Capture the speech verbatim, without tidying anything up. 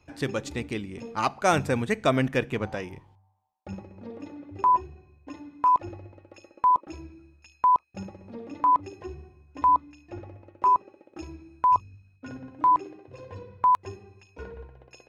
से बचने के लिए आपका आंसर मुझे कमेंट करके बताइए।